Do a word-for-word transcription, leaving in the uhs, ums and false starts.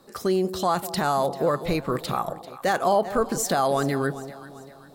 clean cloth towel or paper towel. That all-purpose towel on your